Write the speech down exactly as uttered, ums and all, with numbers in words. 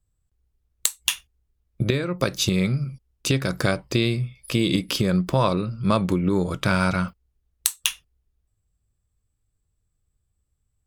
Dero pachieng tye ka kati ki i kin pol ma bulu otara.